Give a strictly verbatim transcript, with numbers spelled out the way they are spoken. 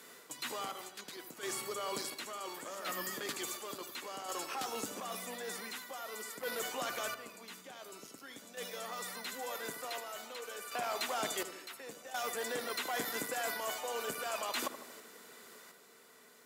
Bottom, you get faced with all these problems. Gotta make it from the bottom. Hollows pop soon as we spot them. Spin the block, I think we got them. Street nigga, hustle war, that's all I know, that's how I'm rocking. ten thousand in the pipe, the size my phone inside my pocket.